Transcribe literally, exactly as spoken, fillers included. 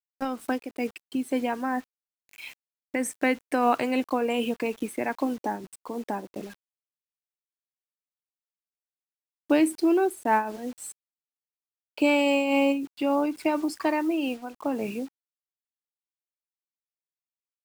fue que te quise llamar respecto en el colegio que quisiera contar, contártela. Pues tú no sabes que yo hoy fui a buscar a mi hijo al colegio.